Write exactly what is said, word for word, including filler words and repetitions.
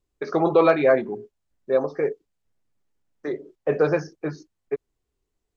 Es como un dólar y algo. Digamos que, sí. Entonces, es,